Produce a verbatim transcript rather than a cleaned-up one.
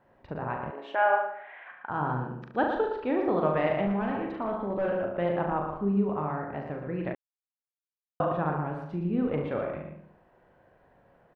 to that in the show. Um, let's switch gears a little bit, and why don't you tell us a little bit about who you are as a reader? What genres do you enjoy?